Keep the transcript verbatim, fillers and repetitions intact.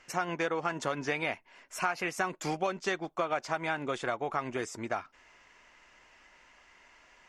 상대로 한 전쟁에 사실상 두 번째 국가가 참여한 것이라고 강조했습니다.